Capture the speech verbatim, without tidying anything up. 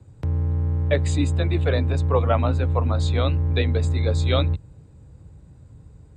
Existen diferentes programas de formación, de investigación